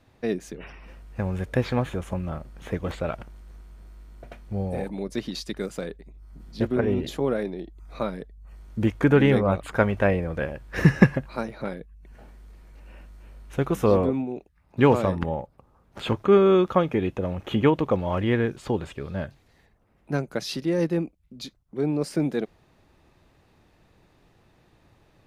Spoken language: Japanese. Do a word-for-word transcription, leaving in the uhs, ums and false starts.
ないですよ。でも絶対しますよ、そんなん成功したら。えーももうぜひしてください。う、や自分、っぱり、将来の、はい、ビッグドリームは夢が、つかみたいので、はいはい。それこそ、自分も、りょうさはい。んも、職関係で言ったらもう起業とかもあり得るそうですけどね。なんか知り合いで自分の住んでる